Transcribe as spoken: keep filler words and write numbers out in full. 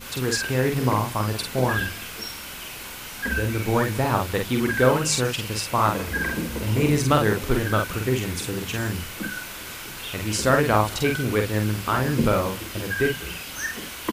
Tyrus carried him off on its horn. Then the boy vowed that he would go in search of his father, and made his mother put him up provisions for the journey. And he started off taking with him an iron bow and a big